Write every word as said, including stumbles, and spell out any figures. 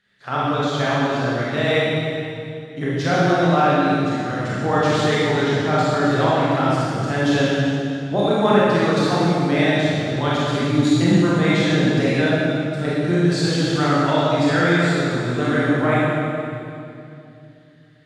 complex challenges every day. You're juggling a lot of needs. Your direct reports, your stakeholders, your customers, they all need constant attention. What we want to do is help you manage it. We want you to use information and data to make good decisions around all of these areas so that we're delivering the right